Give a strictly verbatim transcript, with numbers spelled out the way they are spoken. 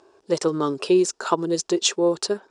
Little monkeys, common as ditch water.